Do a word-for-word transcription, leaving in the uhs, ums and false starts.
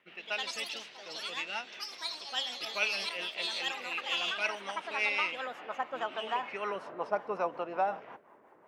De tales hechos de autoridad, el cual el, el, el, el, el, el amparo no fue, los, los actos de autoridad, los, los actos de autoridad